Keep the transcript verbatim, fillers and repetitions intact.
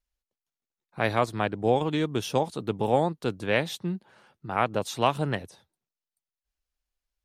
Hy hat mei de buorlju besocht de brân te dwêsten, mar dat slagge net.